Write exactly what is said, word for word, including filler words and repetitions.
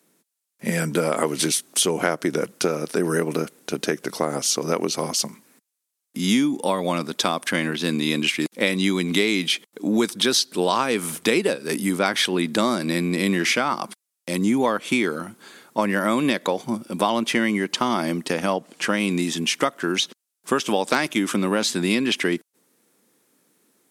And uh, I was just so happy that uh, they were able to, to take the class. So that was awesome. You are one of the top trainers in the industry, and you engage with just live data that you've actually done in, in your shop. And you are here on your own nickel, volunteering your time to help train these instructors. First of all, thank you from the rest of the industry.